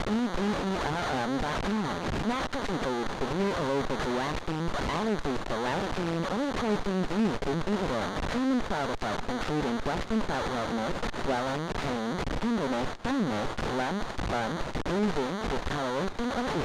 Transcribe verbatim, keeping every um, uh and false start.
E E E R M dot com. Not to include severe allergic reactions, allergies to latitude, or proteins used in eating. Common side effects include inflection site redness, swelling, pain, tenderness, firmness, lumps, bumps, bruising, discoloration, or